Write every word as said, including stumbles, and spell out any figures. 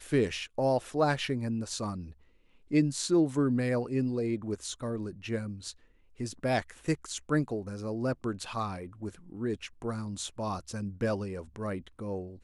fish, all flashing in the sun, in silver mail inlaid with scarlet gems, his back thick sprinkled as a leopard's hide with rich brown spots and belly of bright gold.